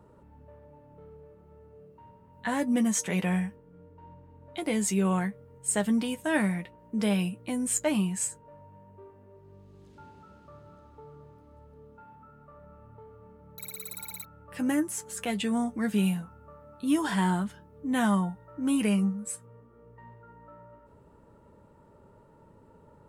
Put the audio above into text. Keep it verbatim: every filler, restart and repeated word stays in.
Administrator. It is your seventy-third day in space. Commence schedule review. You have no meetings.